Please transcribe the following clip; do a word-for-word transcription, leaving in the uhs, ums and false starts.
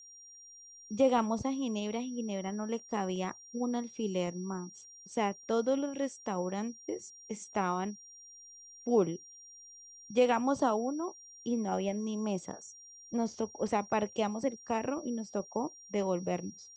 Llegamos a Ginebra, y en Ginebra no le cabía un alfiler más. O sea, todos los restaurantes estaban full. Llegamos a uno y no habían ni mesas. Nos tocó, o sea, parqueamos el carro y nos tocó devolvernos.